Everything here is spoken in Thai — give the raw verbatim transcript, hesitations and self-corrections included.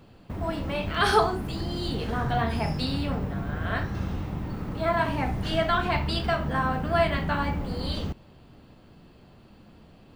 อุ้ยไม่เอาสิเรากำลังแฮปปี้อยู่นะเนี่ยเราแฮปปี้ก็ต้องแฮปปี้กับเราด้วยนะตอนนี้